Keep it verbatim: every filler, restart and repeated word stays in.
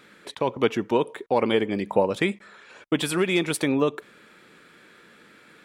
to talk about your book, Automating Inequality, which is a really interesting look